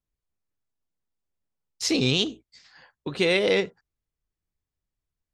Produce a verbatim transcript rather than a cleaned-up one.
Sim, porque